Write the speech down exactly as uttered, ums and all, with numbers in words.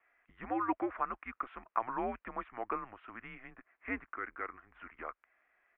یِمو لُکو فنُک یہِ قٕسم عملو تِم ٲسۍ مۄغل مُصوِری ہٕنٛدۍ ہیٚنٛدۍ کٲرگرن ہٕنٛدۍ ذُریات